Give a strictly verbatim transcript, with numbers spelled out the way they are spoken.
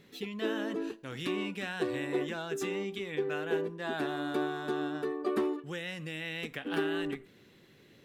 난 너희가 헤어지길 바란다. 왜 내가 아닐